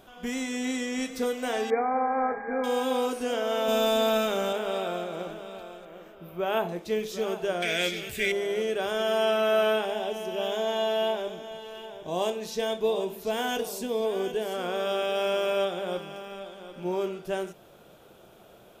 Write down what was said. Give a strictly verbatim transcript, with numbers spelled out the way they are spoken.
بی‌تو نیافزودم وه که شدم پیر از غم آن شب و فرسودم منتظر